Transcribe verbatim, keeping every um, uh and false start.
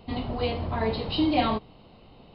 with our Egyptian down.